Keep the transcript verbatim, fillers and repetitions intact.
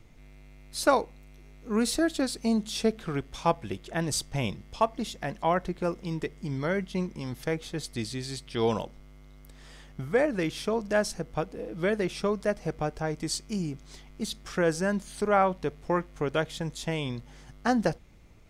So, researchers in Czech Republic and Spain published an article in the Emerging Infectious Diseases Journal, where they showed that where they showed that hepatitis E is present throughout the pork production chain, and that